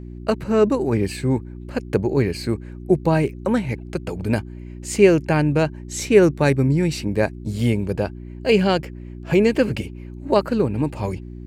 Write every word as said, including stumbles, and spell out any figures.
ꯑꯐꯕ ꯑꯣꯏꯔꯁꯨ ꯐꯠꯇꯕ ꯑꯣꯏꯔꯁꯨ ꯎꯄꯥꯏ ꯑꯃꯍꯦꯛꯇ ꯇꯧꯗꯨꯅ ꯁꯦꯜ ꯇꯥꯟꯕ ꯁꯦꯜ ꯄꯥꯏꯕ ꯃꯤꯑꯣꯏꯁꯤꯡꯗ ꯌꯦꯡꯕꯗ ꯑꯩꯍꯥꯛ ꯍꯩꯅꯗꯕꯒꯤ ꯋꯥꯈꯜꯂꯣꯟ ꯑꯃ ꯐꯥꯎꯏ ꯫